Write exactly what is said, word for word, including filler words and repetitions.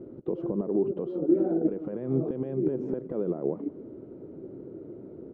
con arbustos, preferentemente cerca del agua.